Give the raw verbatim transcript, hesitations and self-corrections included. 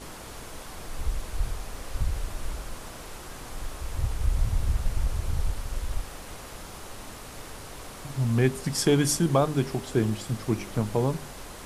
Matrix serisi ben de çok sevmiştim çocukken falan.